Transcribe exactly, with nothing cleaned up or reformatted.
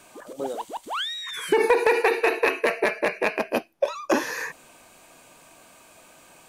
ทั้งเมือง